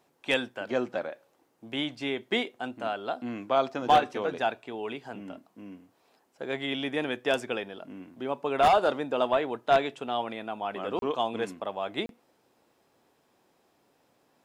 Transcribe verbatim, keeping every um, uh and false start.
ಗೆಲ್ತಾರೆ ಗೆಲ್ತಾರೆ ಬಿಜೆಪಿ ಅಂತ ಅಲ್ಲ, ಬಾಲಚಂದ್ರ ಜಾರಕಿಹೊಳಿ ಅಂತ. ಹಾಗಾಗಿ ಇಲ್ಲಿದೇನು ವ್ಯತ್ಯಾಸಗಳೇನಿಲ್ಲ. ಭೀಮಪ್ಪ ಗಡಾದ್, ಅರವಿಂದ್ ದಳವಾಯಿ ಒಟ್ಟಾಗಿ ಚುನಾವಣೆಯನ್ನ ಮಾಡಿದರು ಕಾಂಗ್ರೆಸ್ ಪರವಾಗಿ.